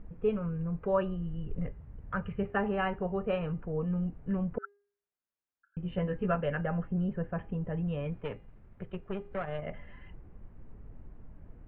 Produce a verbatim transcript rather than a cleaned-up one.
te non, non puoi, anche se sai che hai poco tempo, non, non puoi dicendo sì va bene abbiamo finito e far finta di niente, perché questo è